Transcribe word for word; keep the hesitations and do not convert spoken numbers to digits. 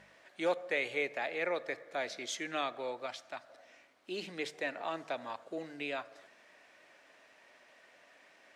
jottei heitä erotettaisi synagogasta, ihmisten antama kunnia